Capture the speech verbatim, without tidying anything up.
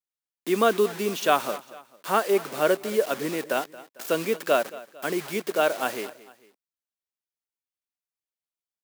इमादुद्दीन शाह हा एक भारतीय अभिनेता, संगीतकार आणि गीतकार आहे.